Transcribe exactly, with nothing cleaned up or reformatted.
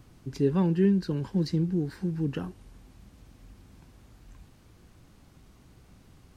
解放军总后勤部副部长。